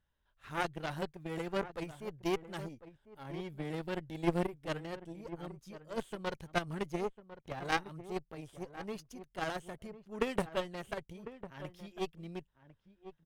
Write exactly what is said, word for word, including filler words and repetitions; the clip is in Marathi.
हा ग्राहक वेळेवर पैसे देत नाही आणि वेळेवर डिलिव्हरी करण्यातली आमची असमर्थता म्हणजे त्याला आमचे पैसे अनिश्चित काळासाठी पुढे ढकलण्यासाठी आणखी एक निमित्त